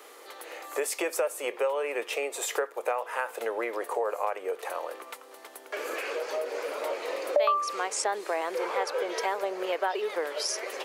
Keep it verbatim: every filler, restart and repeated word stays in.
This gives us the ability to change the script without having to re-record audio talent. Thanks, my son Brandon has been telling me about Uverse.